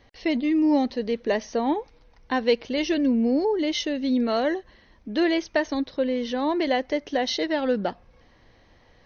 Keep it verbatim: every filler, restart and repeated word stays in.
Fais du mou en te déplaçant, avec les genoux mous, les chevilles molles, de l'espace entre les jambes et la tête lâchée vers le bas.